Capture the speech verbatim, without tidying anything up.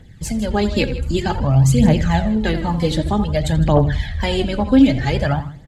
新嘅威脅以及俄羅斯喺太空對抗技術方面嘅進步，係美國官員睇到啦。